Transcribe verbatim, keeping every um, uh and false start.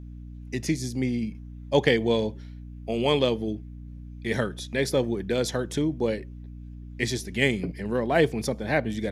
it teaches me, okay, well, on one level, it hurts. Next level, it does hurt too, but it's just a game. In real life, when something happens, you got